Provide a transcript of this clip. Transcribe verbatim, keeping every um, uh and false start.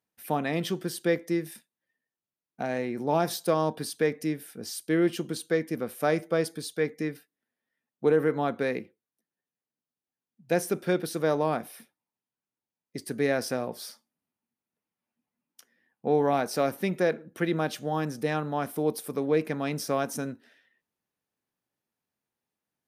financial perspective, a lifestyle perspective, a spiritual perspective, a faith-based perspective, whatever it might be. That's the purpose of our life, is to be ourselves. All right, so I think that pretty much winds down my thoughts for the week and my insights. And